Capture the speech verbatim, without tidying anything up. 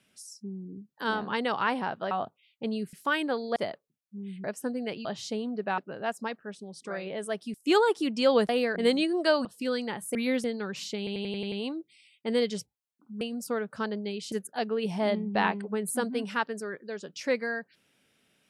Mm, yeah. Um, I know I have, like, and you find a list mm-hmm. of something that you're ashamed about. That's my personal story, right. is like, you feel like you deal with layer, and then you can go feeling that years in or shame, and then it just same sort of condemnation, its ugly head mm-hmm. back when something mm-hmm. happens or there's a trigger.